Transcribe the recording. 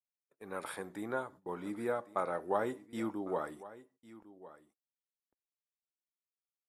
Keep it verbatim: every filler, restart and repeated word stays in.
en Argentina, Bolivia, Paraguay y Uruguay.